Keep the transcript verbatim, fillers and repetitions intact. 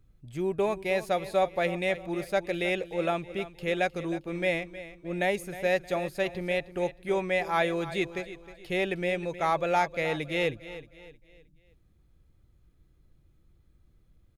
जूडोकेँ सबसँ पहिने पुरुषक लेल ओलम्पिक खेलक रूपमे उन्नैस सए चौंसठिमे टोक्योमे आयोजित खेलमे मुकाबला कयल गेल।